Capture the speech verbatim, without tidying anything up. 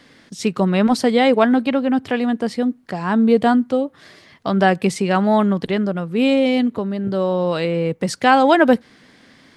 si comemos allá, igual no quiero que nuestra alimentación cambie tanto. Onda, que sigamos nutriéndonos bien, comiendo eh, pescado. Bueno, pescado